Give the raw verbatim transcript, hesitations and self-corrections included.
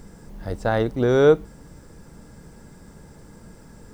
หายใจลึก